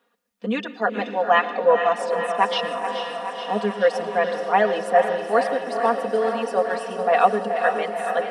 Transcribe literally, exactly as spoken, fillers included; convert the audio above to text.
The new department will lack a robust inspection knowledge. Alderperson Brendan Riley says enforcement responsibilities overseen by other departments, like